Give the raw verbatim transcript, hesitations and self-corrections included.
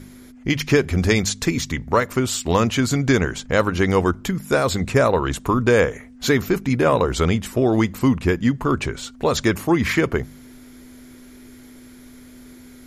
Each kit contains tasty breakfasts, lunches, and dinners, averaging over two thousand calories per day. Save fifty dollars on each four-week food kit you purchase, plus get free shipping.